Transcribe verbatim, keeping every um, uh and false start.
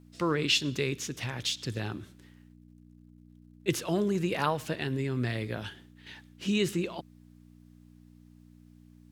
expiration dates attached to them. It's only the Alpha and the Omega. He is the